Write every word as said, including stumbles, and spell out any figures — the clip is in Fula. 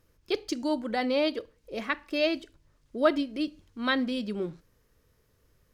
ƴetti gobu danejo e hakkejo wodi ɗi mandeji mum